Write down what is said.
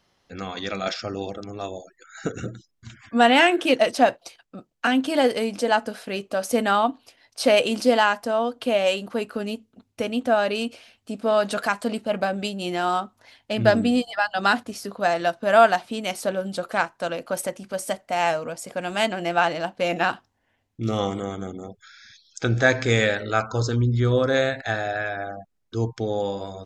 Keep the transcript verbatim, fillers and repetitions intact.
No, gliela lascio a loro, non la voglio. Ma neanche, eh, cioè, anche la- il gelato fritto, se no c'è il gelato che è in quei contenitori tipo giocattoli per bambini, no? E i bambini Mm. ne vanno matti su quello, però alla fine è solo un giocattolo e costa tipo sette euro, secondo me non ne vale la pena. No, no, no, no. Tant'è che la cosa migliore è dopo